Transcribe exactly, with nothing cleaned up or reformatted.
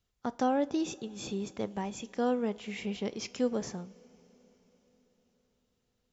Authorities insist that bicycle registration is cumbersome.